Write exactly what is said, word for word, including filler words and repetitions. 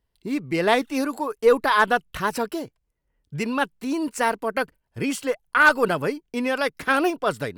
यी बेलायतीहरूको एउटा आदत थाहा छ के? दिनमा तिन चार पटक रिसले आगो नभई यिनीहरूलाई खानै पच्दैन।